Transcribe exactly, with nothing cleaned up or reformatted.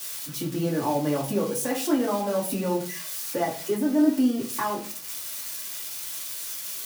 to be in an all-male field, especially in an all-male field that isn't going to be out